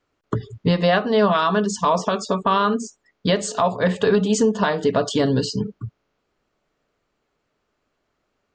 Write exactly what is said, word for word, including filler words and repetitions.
Wir werden im Rahmen des Haushaltsverfahrens jetzt auch öfter über diesen Teil debattieren müssen.